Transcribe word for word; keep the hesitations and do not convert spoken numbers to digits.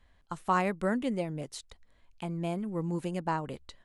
A fire burned in their midst, and men were moving about it.